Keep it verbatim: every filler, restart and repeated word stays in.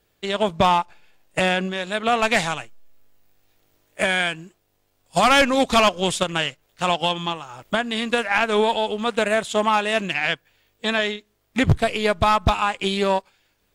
يقف با لبلا لقى هلاي هراي نو كلا قوسنا كلا قوم ملعب من هندد عاد هو ومدر هير سوماليا نعب إني نبكى إيا بابا إيو